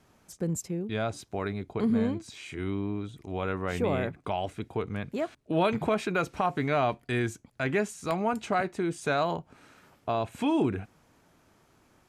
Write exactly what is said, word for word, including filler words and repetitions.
Husbands too. Yeah, sporting equipment, mm-hmm. shoes, whatever I sure. need, golf equipment. Yep. One question that's popping up is, I guess someone tried to sell uh, food.